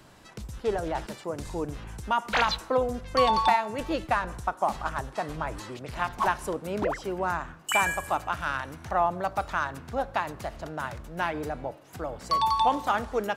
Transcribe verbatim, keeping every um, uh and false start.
ที่เราอยากจะชวนคุณมาปรับปรุงเปลี่ยนแปลงวิธีการประกอบอาหารกันใหม่ดีไหมครับหลักสูตรนี้มีชื่อว่าการประกอบอาหารพร้อมรับประทานเพื่อการจัดจำหน่ายในระบบ Frozen ผมสอนคุณ